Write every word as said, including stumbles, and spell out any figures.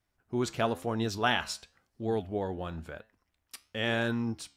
who was California's last World War One vet. And